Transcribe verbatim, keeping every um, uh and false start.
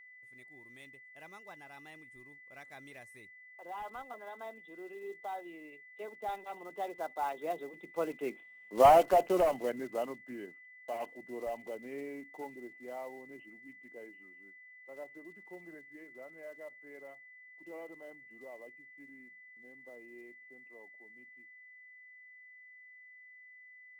funeka hurumende. Ramangwana ramai mujuru rakamira sei? Ramangwana ramai mujuru riri paviri. Chekutanga munotarisa pazviya zvekuti politics. Vakatorambwa neZANU P F pakutorambwa neCongress yavo nezviri kuitika izvozvo. Saka sekuti Congress yeZANU yakapera, kutaura kuti mai mujuru havachisiri member yeCentral Committee.